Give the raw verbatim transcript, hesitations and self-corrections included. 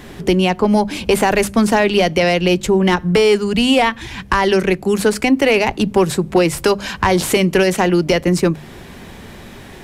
Tenía como esa responsabilidad de haberle hecho una veeduría a los recursos que entrega y por supuesto al Centro de Salud de Atención